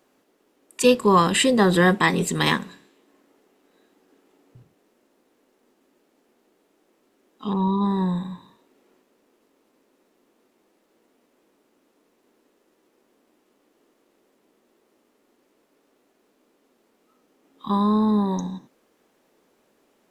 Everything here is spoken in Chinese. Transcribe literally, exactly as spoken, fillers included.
结果训导主任把你怎么样？哦，哦。